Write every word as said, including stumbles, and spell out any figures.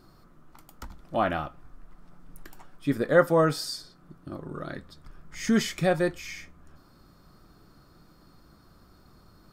Why not? Chief of the Air Force. All right. Shushkevich.